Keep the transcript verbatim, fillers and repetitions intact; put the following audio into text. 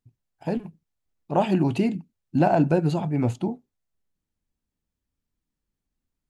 حلو. راح الاوتيل، لقى الباب يا صاحبي مفتوح.